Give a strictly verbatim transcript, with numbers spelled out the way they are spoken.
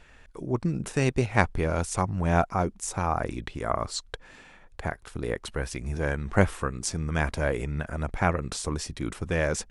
"Wouldn't they be happier somewhere outside?" he asked, tactfully expressing his own preference in the matter in an apparent solicitude for theirs.